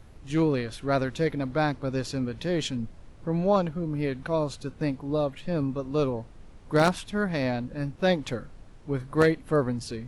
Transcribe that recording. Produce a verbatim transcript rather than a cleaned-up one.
Julius, rather taken aback by this invitation, from one whom he had cause to think loved him but little, grasped her hand and thanked her with great fervency.